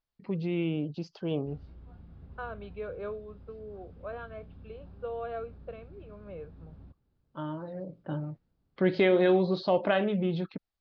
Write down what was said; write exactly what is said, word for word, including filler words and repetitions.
tipo de, de streaming? Ah, amiga, eu, eu uso ou é a Netflix ou é o Streamio mesmo. Ah, é, tá. Porque eu, eu uso só o Prime Video,